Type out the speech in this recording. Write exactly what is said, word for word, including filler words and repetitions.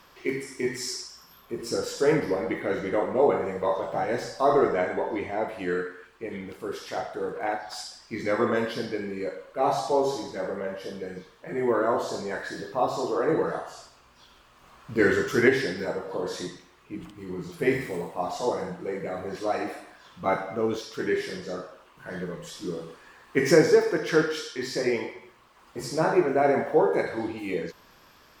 it's it's it's a strange one because we don't know anything about Matthias other than what we have here in the first chapter of Acts. He's never mentioned in the Gospels, he's never mentioned in anywhere else in the Acts of the Apostles or anywhere else. There's a tradition that, of course, he, he, he was a faithful apostle and laid down his life, but those traditions are kind of obscure. It's as if the church is saying, it's not even that important who he is.